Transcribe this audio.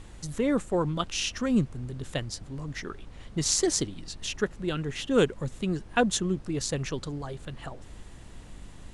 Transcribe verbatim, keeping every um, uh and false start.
is therefore much strengthened the defense of luxury. Necessities, strictly understood, are things absolutely essential to life and health.